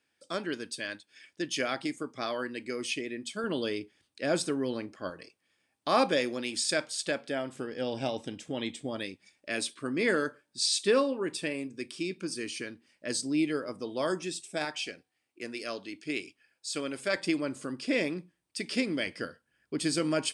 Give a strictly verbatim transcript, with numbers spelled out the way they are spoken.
under the tent that jockey for power and negotiate internally as the ruling party. Abe, when he stepped down from ill health in twenty twenty as premier, still retained the key position as leader of the largest faction in the L D P. So in effect, he went from king to kingmaker, which is a much